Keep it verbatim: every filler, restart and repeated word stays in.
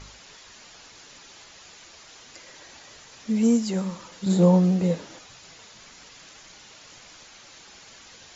видео зомби